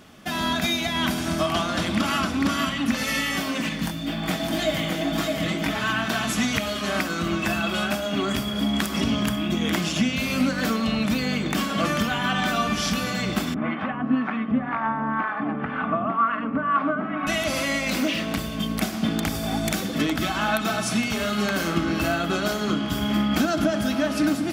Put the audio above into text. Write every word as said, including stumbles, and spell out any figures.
Egal was wir leben. Patrick, hast du Lust mit?